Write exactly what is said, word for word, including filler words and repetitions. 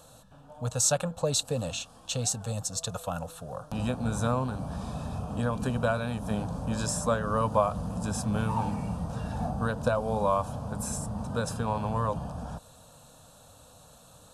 With a second-place finish, Chase advances to the Final Four. You get in the zone and you don't think about anything. You're just like a robot. You just move and rip that wool off. It's the best feeling in the world.